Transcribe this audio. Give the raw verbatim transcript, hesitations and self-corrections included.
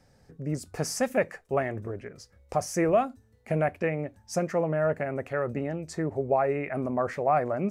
These Pacific land bridges, Pasila, connecting Central America and the Caribbean to Hawaii and the Marshall Islands,